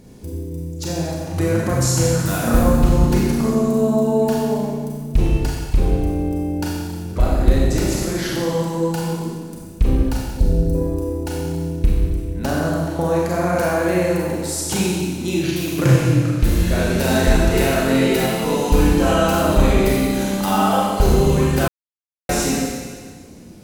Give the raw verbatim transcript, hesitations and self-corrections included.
Перпасе народу битком поглядеть пришло на мой королевский нижний брейк, когда я пьяный, я культовый, а культовый